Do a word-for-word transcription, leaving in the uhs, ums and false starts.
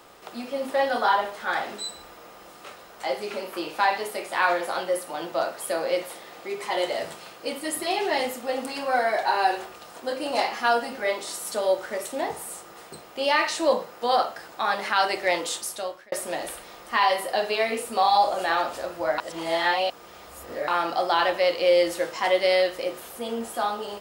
You can spend a lot of time, as you can see, five to six hours on this one book, so it's repetitive. It's the same as when we were um, looking at How the Grinch Stole Christmas. The actual book on How the Grinch Stole Christmas has a very small amount of work. Um, a lot of it is repetitive, it's sing-songy.